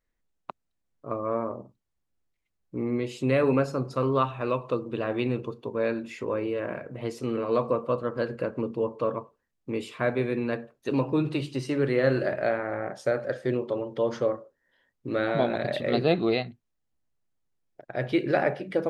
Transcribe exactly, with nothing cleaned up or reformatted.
اه، مش ناوي مثلا تصلح علاقتك بلاعبين البرتغال شوية، بحيث إن العلاقة الفترة اللي فاتت كانت متوترة؟ مش حابب إنك ت- ما كنتش تسيب الريال آه، سنة ألفين وتمنتاشر؟ ما ما ما كانش بمزاجه يعني. أكيد، لا أكيد.